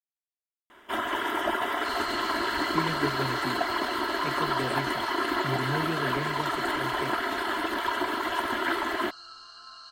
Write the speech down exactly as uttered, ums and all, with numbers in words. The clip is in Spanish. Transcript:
Piles desvanecidas, ecos de risas, murmullo de lenguas extranjeras.